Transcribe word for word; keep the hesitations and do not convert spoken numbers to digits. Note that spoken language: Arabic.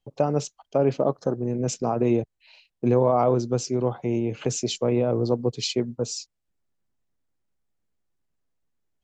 بتاع ناس محترفة أكتر من الناس العادية، اللي هو عاوز بس يروح يخس شوية أو يظبط الشيب بس.